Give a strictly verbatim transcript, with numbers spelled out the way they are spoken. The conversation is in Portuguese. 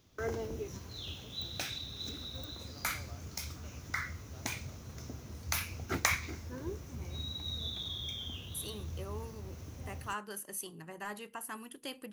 Sim, eu teclado assim, na verdade, passar muito tempo